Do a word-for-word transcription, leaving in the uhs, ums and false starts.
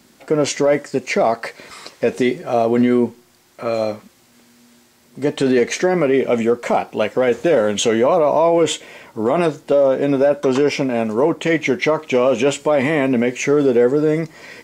going to strike the chuck at the uh, when you uh, get to the extremity of your cut, like right there. And so you ought to always run it uh, into that position and rotate your chuck jaws just by hand to make sure that everything